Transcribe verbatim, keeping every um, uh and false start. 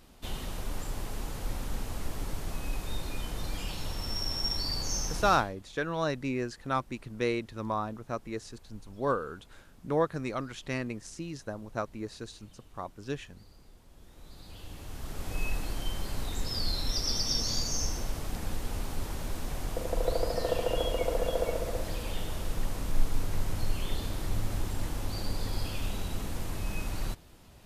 Besides, general ideas cannot be conveyed to the mind without the assistance of words, nor can the understanding seize them without the assistance of proposition.